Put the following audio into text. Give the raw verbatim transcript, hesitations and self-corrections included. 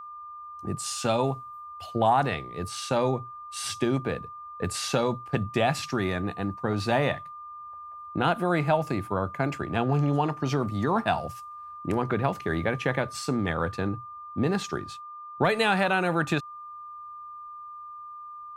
It's so plodding. It's so stupid. It's so pedestrian and prosaic. Not very healthy for our country. Now, when you want to preserve your health and you want good health care, you got to check out Samaritan Ministries. Right now, head on over to